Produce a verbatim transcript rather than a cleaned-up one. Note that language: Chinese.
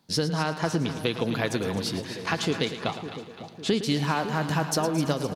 本身他他是免费公开这个东西，他却被告，所以其实他他他遭遇到这种